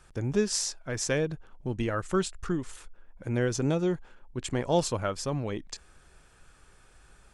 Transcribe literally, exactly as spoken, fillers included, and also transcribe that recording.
Then this, I said, will be our first proof, and there is another which may also have some weight.